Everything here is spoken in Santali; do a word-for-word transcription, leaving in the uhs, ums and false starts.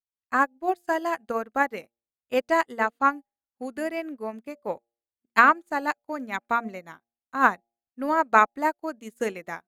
ᱟᱠᱵᱚᱨ ᱥᱟᱞᱟᱜ ᱫᱚᱨᱵᱟᱨ ᱨᱮ ᱮᱴᱟᱜ ᱞᱟᱯᱷᱟᱝ ᱦᱩᱫᱟᱹ ᱨᱮᱱ ᱜᱚᱢᱠᱮ ᱠᱚ ᱟᱢ ᱥᱟᱞᱟᱜ ᱠᱚ ᱧᱟᱯᱟᱢ ᱞᱮᱱᱟ ᱟᱨ ᱱᱚᱣᱟ ᱵᱟᱯᱞᱟ ᱠᱚ ᱫᱤᱥᱟᱹ ᱞᱮᱫᱟ ᱾